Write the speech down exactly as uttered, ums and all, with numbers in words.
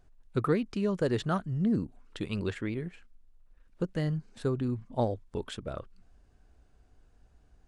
a great deal that is not new to English readers, but then so do all books about